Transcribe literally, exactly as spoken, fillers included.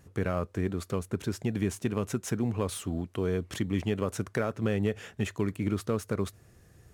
Piráty. Dostal jste přesně dvě stě dvacet sedm hlasů, to je přibližně dvacetkrát méně, než kolik jich dostal Starosta.